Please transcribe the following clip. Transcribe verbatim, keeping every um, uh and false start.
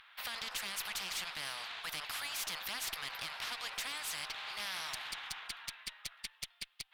Funded transportation bill with increased investment in public transit now.